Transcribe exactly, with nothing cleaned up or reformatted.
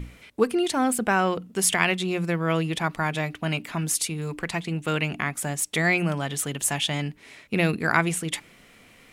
What can you tell us about the strategy of the Rural Utah Project when it comes to protecting voting access during the legislative session? You know, you're obviously trying